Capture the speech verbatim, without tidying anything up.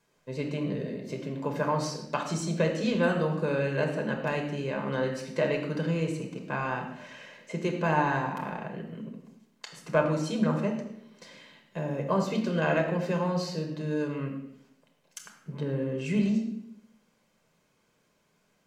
C'était une, c'est une conférence participative, hein, donc euh, là, ça n'a pas été. On en a discuté avec Audrey, c'était pas, c'était pas, c'était pas possible en fait. Euh, ensuite, on a la conférence de, de Julie.